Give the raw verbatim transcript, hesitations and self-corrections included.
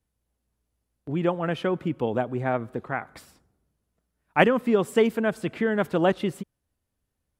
We don't want to show people that we have the cracks. I don't feel safe enough, secure enough to let you see